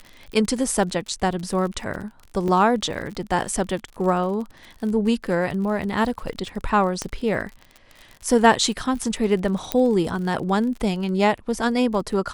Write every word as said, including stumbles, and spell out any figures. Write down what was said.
into the subject that absorbed her, the larger did that subject grow, and the weaker and more inadequate did her powers appear, so that she concentrated them wholly on that one thing and yet was unable to accomplish